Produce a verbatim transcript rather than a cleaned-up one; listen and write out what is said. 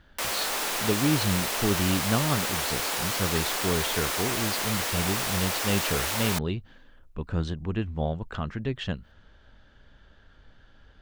The reason for the non-existence of a square circle is indicated in its nature, namely, because it would involve a contradiction.